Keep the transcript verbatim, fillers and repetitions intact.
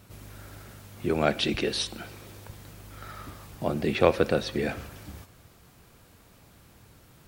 junger Dschihadisten. Und ich hoffe, dass wir